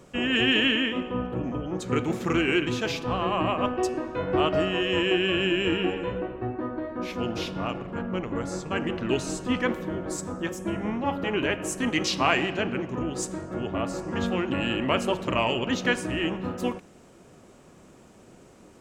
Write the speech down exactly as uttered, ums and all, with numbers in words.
Du muntre, du fröhliche Stadt, ade. Schon scharrt mein Rösslein mit lustigem Fuß, jetzt nimm noch den letzten, den scheidenden Gruß. Du hast mich wohl niemals noch traurig gesehen, so